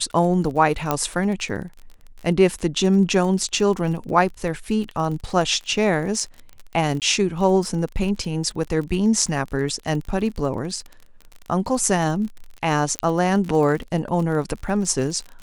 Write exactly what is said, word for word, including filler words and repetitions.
own the White House furniture, and if the Jim Jones children wipe their feet on plush chairs and shoot holes in the paintings with their bean snappers and putty blowers, Uncle Sam, as a landlord and owner of the premises,